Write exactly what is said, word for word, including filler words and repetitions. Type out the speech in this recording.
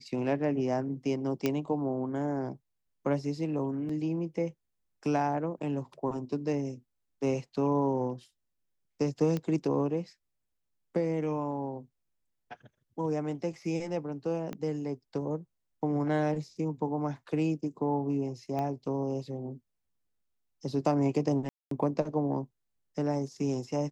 ficción y la realidad tie- no tienen como una, por así decirlo, un límite claro en los cuentos de, de estos, de estos escritores, pero obviamente exigen de pronto de- del lector como un análisis un poco más crítico, vivencial, todo eso, ¿no? Eso también hay que tener en cuenta como de la exigencia de